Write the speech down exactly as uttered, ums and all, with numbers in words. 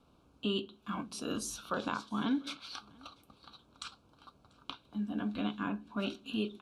eight ounces for that one. And then I'm going to add zero point eight